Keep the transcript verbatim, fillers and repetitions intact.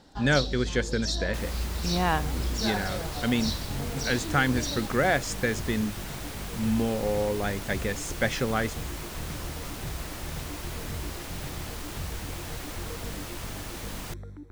No, it was just an aesthetic. Yeah. You know, I mean, as time has progressed, there's been more, like, I guess, specialized